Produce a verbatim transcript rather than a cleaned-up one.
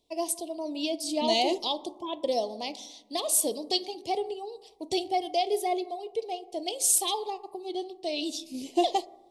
a gastronomia de alto, né? alto padrão, né? Nossa, não tem tempero nenhum. O tempero deles é limão e pimenta. Nem sal na comida não tem.